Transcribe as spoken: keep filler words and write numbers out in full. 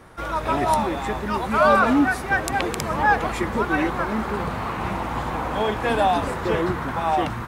Ale słuchaj, przedtem nie było nic. Tak się kogo, je pamiętam. No i teraz.